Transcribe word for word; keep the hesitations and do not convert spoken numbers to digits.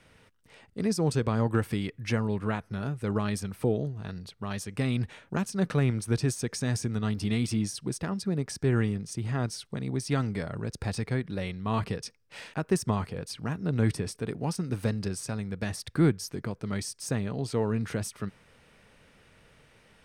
In his autobiography, Gerald Ratner, The Rise and Fall and Rise Again, Ratner claimed that his success in the nineteen eighties was down to an experience he had when he was younger at Petticoat Lane Market. At this market, Ratner noticed that it wasn't the vendors selling the best goods that got the most sales or interest from